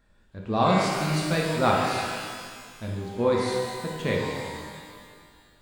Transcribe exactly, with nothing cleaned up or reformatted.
At last he spake thus, and his voice a check.